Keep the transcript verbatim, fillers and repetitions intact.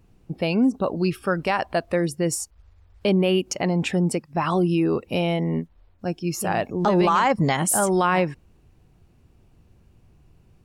things, but we forget that there's this innate and intrinsic value in, like you said, living aliveness. Alive.